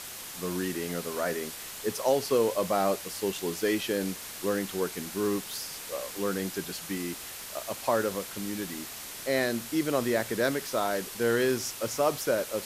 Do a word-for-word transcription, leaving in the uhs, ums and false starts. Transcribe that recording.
the reading or the writing. It's also about the socialization, learning to work in groups, uh, learning to just be a, a part of a community. And even on the academic side, there is a subset of